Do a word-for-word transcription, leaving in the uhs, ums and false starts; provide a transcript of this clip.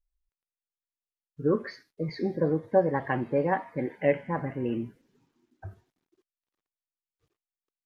Brooks es un producto de la cantera del Hertha Berlín.